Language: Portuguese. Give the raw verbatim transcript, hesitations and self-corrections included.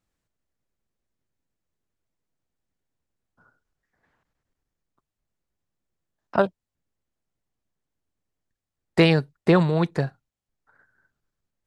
Ah, tenho, tenho muita.